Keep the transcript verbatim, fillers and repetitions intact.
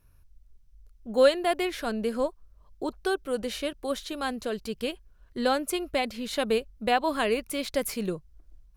গোয়েন্দাদের সন্দেহ, উত্তরপ্রদেশের পশ্চিমাঞ্চলটিকে লঞ্চিং প্যাড হিসাবে ব্যবহারের চেষ্টা ছিল।